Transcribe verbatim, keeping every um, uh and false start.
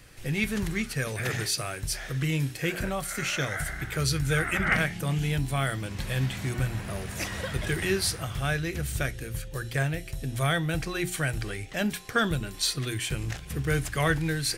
And even retail herbicides are being taken off the shelf because of their impact on the environment and human health. But there is a highly effective, organic, environmentally friendly, and permanent solution for both gardeners